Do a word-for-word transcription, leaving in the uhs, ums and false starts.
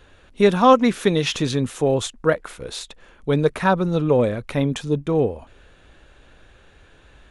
He had hardly finished his enforced breakfast when the cab and the lawyer came to the door.